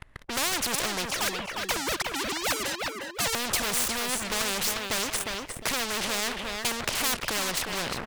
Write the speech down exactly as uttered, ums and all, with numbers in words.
Lawrence was only twenty. Into a smooth, boyish face, curly hair, and cat girlish blue.